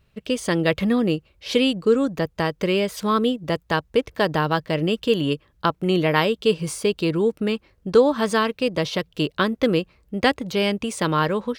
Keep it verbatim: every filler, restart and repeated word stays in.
के संगठनों ने श्री गुरु दत्तात्रेय स्वामी दत्तापित का दावा करने के लिए अपनी लड़ाई के हिस्से के रूप में दो हज़ार के दशक के अंत में दत्त जयंती समारोह